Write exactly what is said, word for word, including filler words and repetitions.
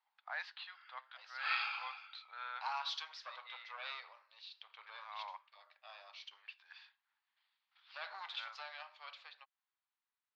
Ice Cube, Doktor Ice Dre und... Äh, ah, stimmt, es war Doktor Dre und nicht Doktor Dre genau. und nicht Tupac. Ah ja, stimmt. Richtig. Ja gut, ich ja. würde sagen, ja, für heute vielleicht noch...